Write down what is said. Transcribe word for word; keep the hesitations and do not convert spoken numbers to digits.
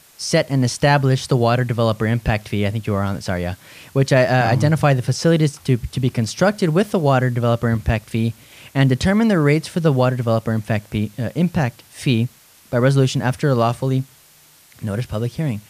set and establish the water developer impact fee. I think you were on it. Sorry, yeah. Which I uh, um, identify the facilities to, to be constructed with the water developer impact fee and determine the rates for the water developer impact fee, uh, impact fee by resolution after a lawfully noticed public hearing.